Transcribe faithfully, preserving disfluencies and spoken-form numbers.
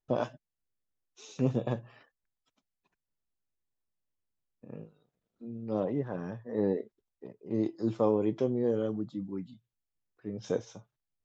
No, hija, eh, eh, el favorito mío era Buji Buji, princesa.